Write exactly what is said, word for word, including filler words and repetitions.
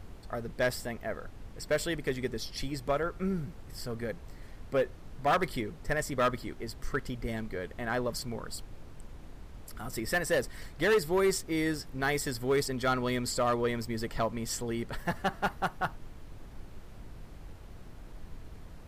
are the best thing ever, especially because you get this cheese butter. Mmm, it's so good. But barbecue, Tennessee barbecue, is pretty damn good, and I love s'mores. Let's see. Senate says, Gary's voice is nice. His voice and John Williams, Star Williams music help me sleep.